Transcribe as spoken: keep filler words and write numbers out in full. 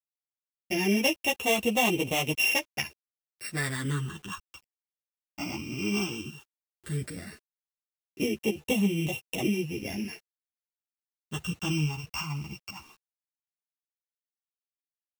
En vecka kvar till barnbidraget sätta, svärar mamma glatt. Åh nej, tänker jag. Inte den veckan nu igen. Jag tittar ner i tallriken.